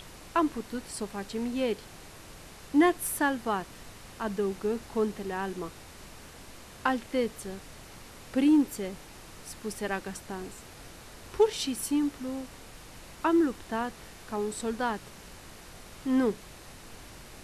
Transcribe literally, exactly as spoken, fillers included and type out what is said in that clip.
Am putut să o facem ieri. Ne-ați salvat, adăugă contele Alma. Alteță, prințe, spuse Ragastans, pur și simplu am luptat ca un soldat. Nu,